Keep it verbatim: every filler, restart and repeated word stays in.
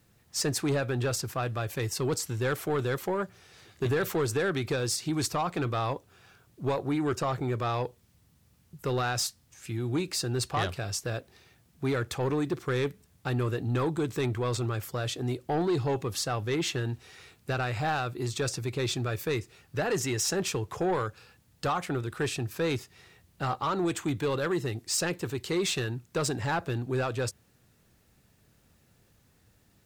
since we have been justified by faith. So what's the therefore, therefore? The therefore is there because he was talking about what we were talking about the last few weeks in this podcast, yeah. that we are totally depraved. I know that no good thing dwells in my flesh, and the only hope of salvation that I have is justification by faith. That is the essential core doctrine of the Christian faith uh, on which we build everything. Sanctification doesn't happen without just